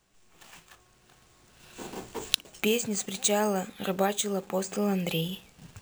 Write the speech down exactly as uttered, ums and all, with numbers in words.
песня с причала рыбачил апостол андрей